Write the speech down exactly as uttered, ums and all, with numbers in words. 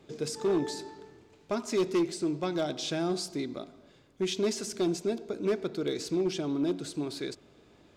Tas kungs pacietīgs un bagāts žēlstībā. Viņš nesaskaņas, nepaturēs mūžām un nedusmosies.